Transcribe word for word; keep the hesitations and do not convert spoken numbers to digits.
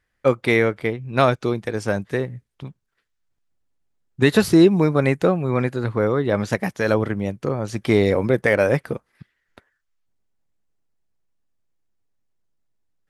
Ok, ok. No, estuvo interesante. Tú- De hecho, sí, muy bonito, muy bonito ese juego. Ya me sacaste del aburrimiento, así que, hombre, te agradezco.